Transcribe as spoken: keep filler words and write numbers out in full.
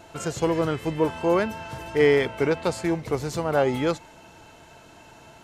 Solo con el fútbol joven, eh, pero esto ha sido un proceso maravilloso.